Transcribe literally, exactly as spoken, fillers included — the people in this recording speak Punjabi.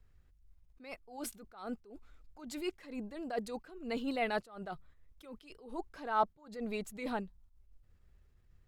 ਮੈਂ ਉਸ ਦੁਕਾਨ ਤੋਂ ਕੁੱਝ ਵੀ ਖ਼ਰੀਦਣ ਦਾ ਜੋਖਮ ਨਹੀਂ ਲੈਣਾ ਚਾਹੁੰਦਾ ਕਿਉਂਕਿ ਉਹ ਖ਼ਰਾਬ ਭੋਜਨ ਵੇਚਦੇ ਹਨ।